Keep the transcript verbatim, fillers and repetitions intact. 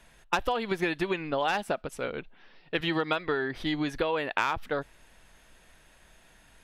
I thought he was going to do it in the last episode. If you remember, he was going after